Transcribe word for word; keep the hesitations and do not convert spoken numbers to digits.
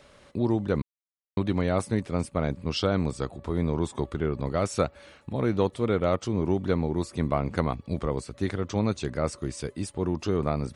U rubljama nudimo jasnu i transparentnu šemu za kupovinu ruskog prirodnog gasa, moraju da otvore račun u rubljama u ruskim bankama. Upravo sa tih računa će gas koji se isporučuje u danas